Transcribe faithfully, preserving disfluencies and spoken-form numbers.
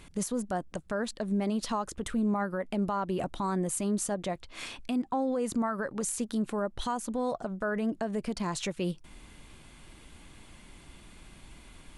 This was but the first of many talks between Margaret and Bobby upon the same subject, and always Margaret was seeking for a possible averting of the catastrophe.